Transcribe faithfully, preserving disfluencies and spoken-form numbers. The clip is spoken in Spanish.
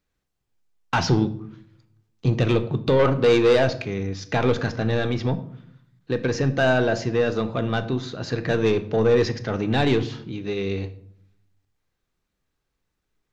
a su interlocutor de ideas, que es Carlos Castaneda mismo, le presenta las ideas don Juan Matus acerca de poderes extraordinarios y de